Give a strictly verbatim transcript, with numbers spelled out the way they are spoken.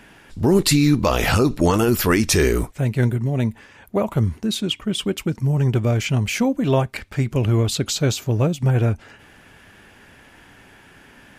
Brought to you by Hope one oh three point two. Thank you and good morning. Welcome. This is Chris Witts with Morning Devotion. I'm sure we like people who are successful. Those made a